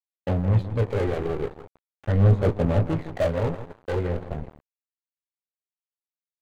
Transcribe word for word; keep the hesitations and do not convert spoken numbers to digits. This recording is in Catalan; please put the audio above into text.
Camions metralladores, camions automàtics K dos o llançant.